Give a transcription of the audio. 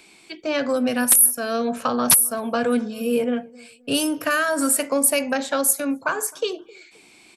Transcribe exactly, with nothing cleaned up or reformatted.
Que tem aglomeração, falação, barulheira. E em casa você consegue baixar os filmes quase que.